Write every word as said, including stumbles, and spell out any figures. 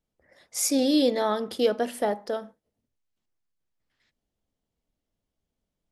Sì, no, anch'io, perfetto.